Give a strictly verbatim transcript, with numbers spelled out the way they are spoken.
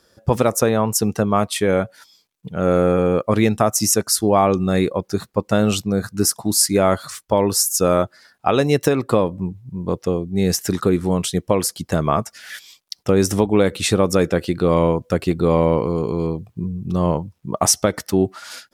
powracającym temacie orientacji seksualnej, o tych potężnych dyskusjach w Polsce, ale nie tylko, bo to nie jest tylko i wyłącznie polski temat. To jest w ogóle jakiś rodzaj takiego, takiego no, aspektu